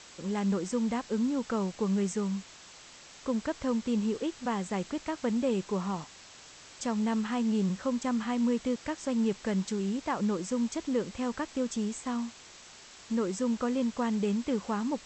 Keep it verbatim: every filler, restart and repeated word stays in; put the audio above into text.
là nội dung đáp ứng nhu cầu của người dùng, cung cấp thông tin hữu ích và giải quyết các vấn đề của họ. Trong năm hai nghìn không trăm hai mươi tư, các doanh nghiệp cần chú ý tạo nội dung chất lượng theo các tiêu chí sau. Nội dung có liên quan đến từ khóa mục